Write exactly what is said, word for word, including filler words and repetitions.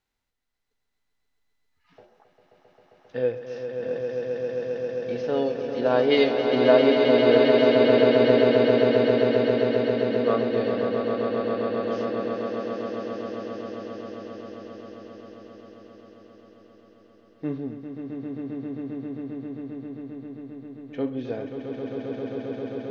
Evet. İnsan o ilahi ilahi çok güzel.